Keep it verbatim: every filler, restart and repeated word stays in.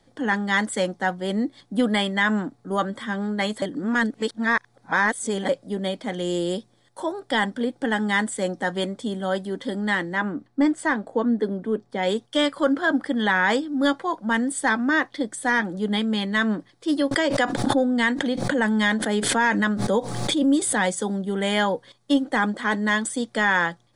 พลังงานแสงตะเว้นอยู่ในน้ารวมทั้งในมันปิกะบาเซเลอยู่ในทะเลโครงการผลิตพลังงานแสงตะเว้นที่ลอยอยู่ถึงหน้าน้าแม่นสร้างความดึงดูดใจแก่คนเพิ่มขึ้นหลายเมื่อพวกมันสามารถถึกสร้างอยู่ในแม่น้าที่อยู่ใกล้กับโรงงานผลิตพลังงานไฟฟ้าน้ำตกที่มีสายส่งอยู่แล้วอิงตามทานนางซีกา